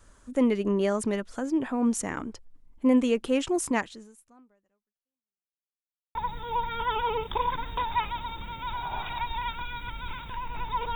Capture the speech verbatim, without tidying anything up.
The knitting needles made a pleasant home sound, and in the occasional snatches of slumber that